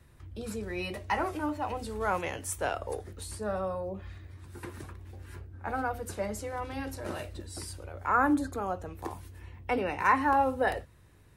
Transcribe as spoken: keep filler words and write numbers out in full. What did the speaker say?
Easy read. I don't know if that one's romance though, so I don't know if it's fantasy romance or like just whatever. I'm just gonna let them fall. Anyway, I have